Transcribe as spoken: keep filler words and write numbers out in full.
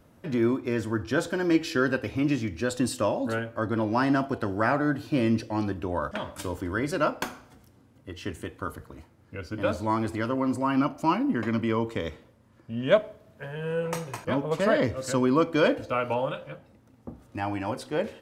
do is we're just going to make sure that the hinges you just installed right. are going to line up with the routed hinge on the door. Oh. So if we raise it up, it should fit perfectly. Yes, it and does. As long as the other ones line up fine, you're going to be okay. Yep. And yeah, okay. It looks right. Okay. So we look good. Just eyeballing it. Yep. Now we know it's good.